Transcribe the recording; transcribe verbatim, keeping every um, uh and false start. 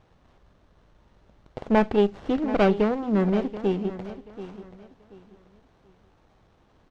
Смотреть фильм «Район номер девять».